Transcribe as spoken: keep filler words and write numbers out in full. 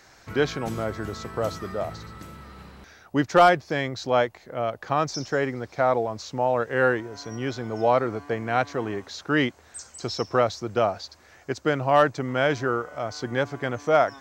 Additional measure to suppress the dust. We've tried things like uh, concentrating the cattle on smaller areas and using the water that they naturally excrete to suppress the dust. It's been hard to measure a significant effect.